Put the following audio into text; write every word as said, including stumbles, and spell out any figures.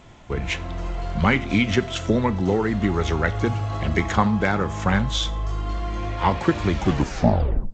Might Egypt's former glory be resurrected and become that of France? How quickly could the fall